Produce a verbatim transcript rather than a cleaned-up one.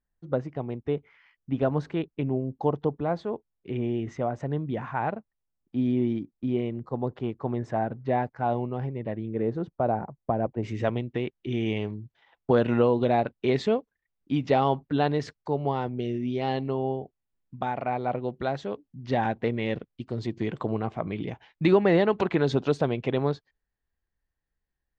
Básicamente, digamos que en un corto plazo eh, se basan en viajar y, y en como que comenzar ya cada uno a generar ingresos para, para precisamente em, poder lograr eso. Y ya planes como a mediano barra largo plazo, ya tener y constituir como una familia. Digo mediano porque nosotros también queremos